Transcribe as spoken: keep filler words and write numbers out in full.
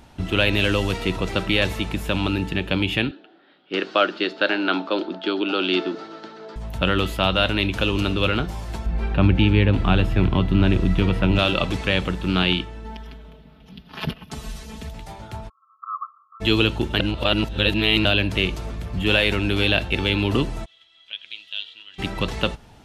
July నెలలో వచ్చే కొత్త పీఆర్సీకి సంబంధించిన కమిషన్ ఏర్పాటు చేస్తారనే నమ్మకం ఉద్యోగుల్లో లేదు. త్వరలో సాధారణ ఎన్నికలు ఉన్నందువలన కమిటీ వేయడం ఆలస్యం అవుతుందని ఉద్యోగ సంఘాలు అభిప్రాయపడుతున్నాయి. ఉద్యోగులకు అన్యాయం కావాలంటే జూలై రెండు వేల ఇరవై మూడు ప్రకటించాల్సినటువంటి కొత్త